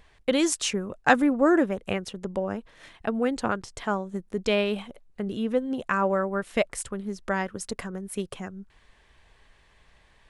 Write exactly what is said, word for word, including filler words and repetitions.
"It is true, every word of it," answered the boy, and went on to tell that the day and even the hour were fixed when his bride was to come and seek him.